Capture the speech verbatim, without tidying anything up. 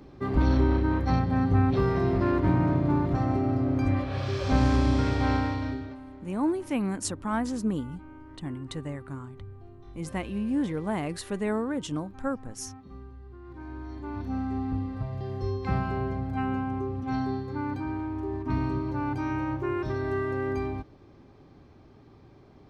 The only thing that surprises me, turning to their guide, is that you use your legs for their original purpose.